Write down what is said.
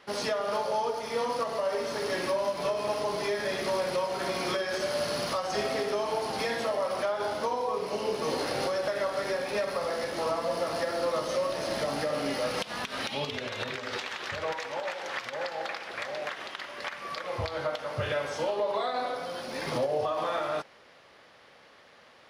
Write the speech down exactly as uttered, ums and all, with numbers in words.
Y otros países que no, no, no conviene ir con el nombre en inglés, así que yo pienso abarcar todo el mundo con esta capellanía para que podamos cambiar corazones y cambiar vidas. Muy bien, muy bien. Pero no, no, no. Usted no puede dejar capellán solo hablar. No, jamás.